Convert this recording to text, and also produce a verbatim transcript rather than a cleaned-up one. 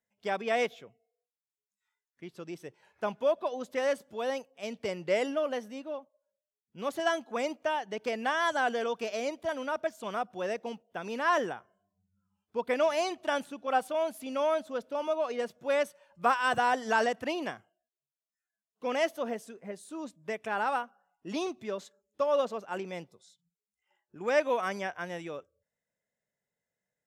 ¿Qué había hecho? Cristo dice, ¿tampoco ustedes pueden entenderlo, les digo? ¿No se dan cuenta de que nada de lo que entra en una persona puede contaminarla? Porque no entra en su corazón, sino en su estómago y después va a dar la letrina. Con esto Jesús, Jesús declaraba limpios todos los alimentos. Luego añadió,